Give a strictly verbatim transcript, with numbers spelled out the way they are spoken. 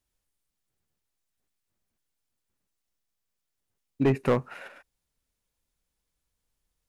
Listo.